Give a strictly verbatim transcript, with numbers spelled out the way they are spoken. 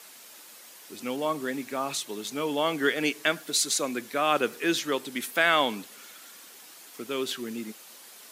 There's no longer any gospel. There's no longer any emphasis on the God of Israel to be found for those who are needing